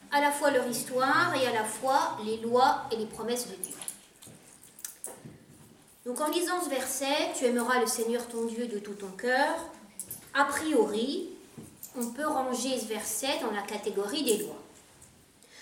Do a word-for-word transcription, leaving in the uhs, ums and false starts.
à la fois leur histoire et à la fois les lois et les promesses de Dieu. Donc en lisant ce verset, tu aimeras le Seigneur ton Dieu de tout ton cœur, a priori, on peut ranger ce verset dans la catégorie des lois.